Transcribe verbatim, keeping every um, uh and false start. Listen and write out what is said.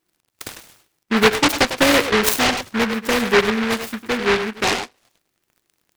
Il est consacré au Centre médical de l'Université de Utah.